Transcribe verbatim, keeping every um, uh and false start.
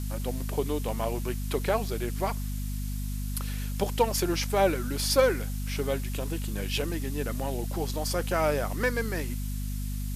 dans mon prono, dans ma rubrique tocard, vous allez le voir. Pourtant, c'est le cheval, le seul cheval du Quintet qui n'a jamais gagné la moindre course dans sa carrière. Mais, mais, mais,